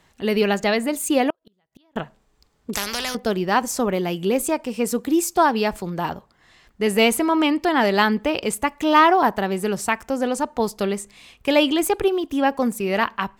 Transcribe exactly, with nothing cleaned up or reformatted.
Le dio las llaves del cielo y la tierra, dándole autoridad sobre la iglesia que Jesucristo había fundado. Desde ese momento en adelante está claro a través de los Actos de los Apóstoles que la iglesia primitiva considera a